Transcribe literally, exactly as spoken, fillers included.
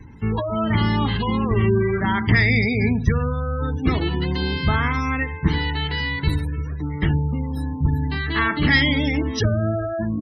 What I heard, I can't judge nobody. I can't judge